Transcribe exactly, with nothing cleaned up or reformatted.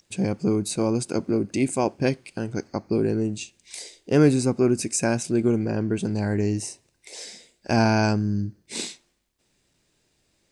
Try upload. So I'll just upload default pic and click upload image. Image is uploaded successfully. Go to members and there it is. Um,